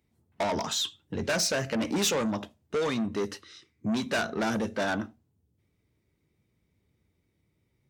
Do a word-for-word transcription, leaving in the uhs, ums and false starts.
alas. Eli tässä ehkä ne isoimmat pointit, mitä lähdetään